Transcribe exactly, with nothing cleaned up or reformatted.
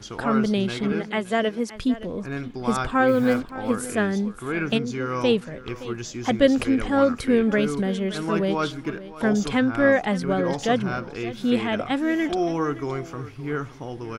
So combination as that of his people, his parliament, his son, and favorite, had been compelled to embrace measures for which, from temper as well as judgment, he had ever entertained. Or going from here all the way.